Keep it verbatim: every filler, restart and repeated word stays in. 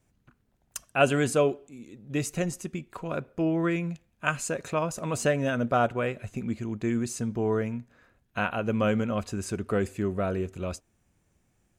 As a result, this tends to be quite a boring asset class. I'm not saying that in a bad way. I think we could all do with some boring uh, at the moment after the sort of growth fuel rally of the last